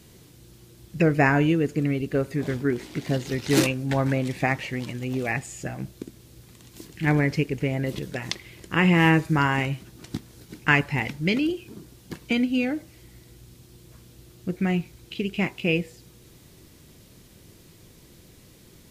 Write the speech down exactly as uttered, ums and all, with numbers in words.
their value is going to really go through the roof because they're doing more manufacturing in the U S. So I want to take advantage of that. I have my iPad mini in here with my kitty cat case.